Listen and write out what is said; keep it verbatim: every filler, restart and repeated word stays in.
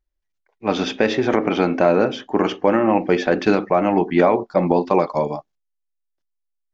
Les espècies representades corresponen al paisatge de plana al·luvial que envolta la cova.